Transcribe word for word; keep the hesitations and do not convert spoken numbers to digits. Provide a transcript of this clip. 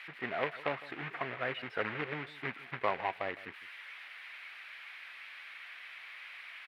den Auftrag zu umfangreichen Sanierungs- und Umbauarbeiten.